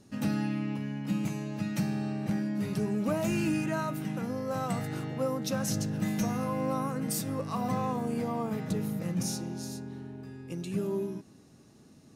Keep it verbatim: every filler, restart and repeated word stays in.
The weight of her love will just fall onto all your defenses, and you'll